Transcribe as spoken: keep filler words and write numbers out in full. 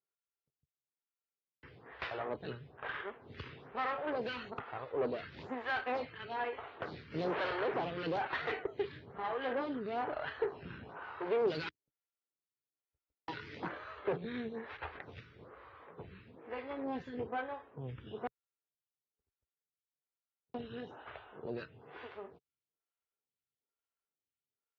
Alam mo ka lang. Parang ulaga. Parang ulaga. Sakit, aray. Yung parang mo, parang ulaga. Ah, ulaga, ulaga. Hindi ulaga. Ganyan nga sa lipa, no? Ulaga.